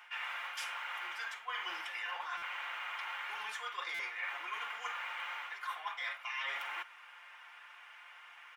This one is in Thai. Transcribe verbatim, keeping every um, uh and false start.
กูจะช่วยมึงแล้วอ่ะมึงไม่ช่วยตัวเองเนี่ยมึงไม่รู้จะพูดไอ้คอแหบตาย